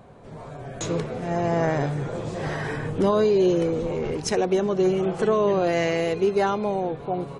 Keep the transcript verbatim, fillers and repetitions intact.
Eh, noi ce l'abbiamo dentro e viviamo con